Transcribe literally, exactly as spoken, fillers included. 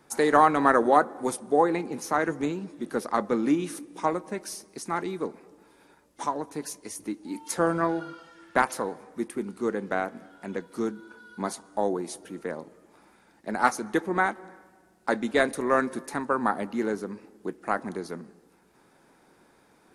Stayed on no matter what was boiling inside of me, because I believe politics is not evil. Politics is the eternal battle between good and bad, and the good must always prevail. And as a diplomat, I began to learn to temper my idealism with pragmatism.